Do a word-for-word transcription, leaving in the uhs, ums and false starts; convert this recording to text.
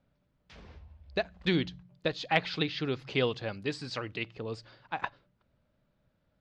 That dude, that actually should have killed him. This is ridiculous. I